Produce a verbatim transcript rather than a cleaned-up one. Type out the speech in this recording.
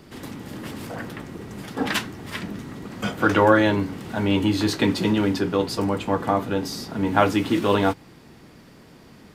For Dorian, I mean, he's just continuing to build so much more confidence. I mean, how does he keep building on?